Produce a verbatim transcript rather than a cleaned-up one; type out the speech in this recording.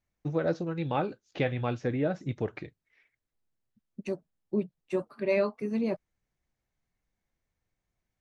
tú fueras un animal, ¿qué animal serías y por qué? Yo, uy, yo creo que sería